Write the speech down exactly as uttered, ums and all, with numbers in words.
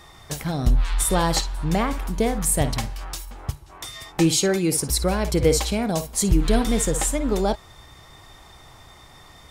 com slash Mac Dev Center. Be sure you subscribe to this channel so you don't miss a single episode.